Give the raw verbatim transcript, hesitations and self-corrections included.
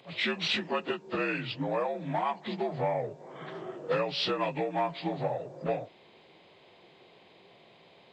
Artigo cinquenta e três, não é o Marcos Duval, é o senador Marcos Duval. Bom.